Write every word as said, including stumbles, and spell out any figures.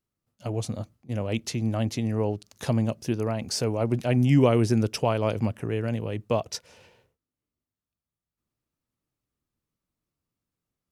I wasn't a you know eighteen, nineteen year old coming up through the ranks, so I would I knew I was in the twilight of my career anyway. But